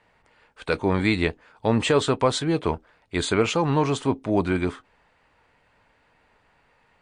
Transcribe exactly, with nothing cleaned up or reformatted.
В таком виде он мчался по свету и совершал множество подвигов.